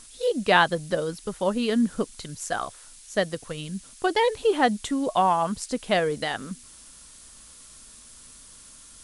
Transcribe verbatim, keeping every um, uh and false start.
"He gathered those before he unhooked himself," said the Queen, "for then he had two arms to carry them."